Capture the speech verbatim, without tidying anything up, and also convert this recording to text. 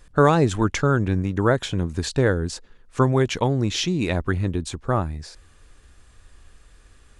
Her eyes were turned in the direction of the stairs, from which only she apprehended surprise.